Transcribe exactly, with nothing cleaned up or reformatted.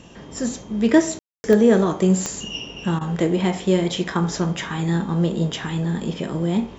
So because basically a lot of things um, that we have here actually comes from China or made in China, if you're aware.